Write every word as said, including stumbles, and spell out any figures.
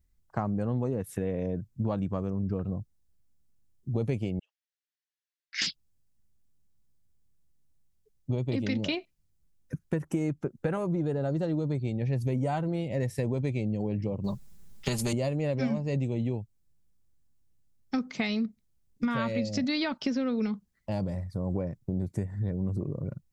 Cambio, non voglio essere Dua Lipa per un giorno. Due pequeño. Due E pequeño. perché? Perché p- però vivere la vita di Gue Pequeno, cioè svegliarmi ed essere Gue Pequeno quel giorno. Cioè svegliarmi la prima Mm, cosa che dico io. ok. Ma apri tutti e Cioè, due gli occhi o solo uno? eh vabbè, sono Gue, quindi tutte è uno solo.